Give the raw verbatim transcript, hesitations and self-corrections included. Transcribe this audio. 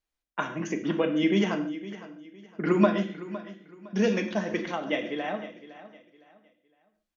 อ่านหนังสือพิมพ์วันนี้หรือยังรู้ไหมรู้ไหมเรื่องนั้นกลายเป็นข่าวใหญ่ไปแล้ว